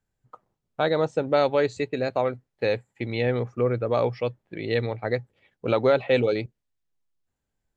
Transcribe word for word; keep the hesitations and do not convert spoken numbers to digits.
حاجه مثلا بقى فايس سيتي اللي هي اتعملت في ميامي وفلوريدا بقى، وشط ميامي والحاجات والاجواء الحلوه دي.